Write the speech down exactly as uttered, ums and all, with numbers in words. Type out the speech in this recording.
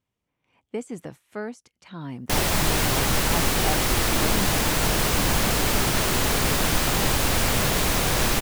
This is the first time that